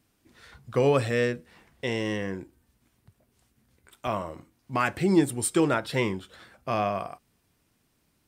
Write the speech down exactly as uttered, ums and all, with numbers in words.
go ahead and um, my opinions will still not change. Uh,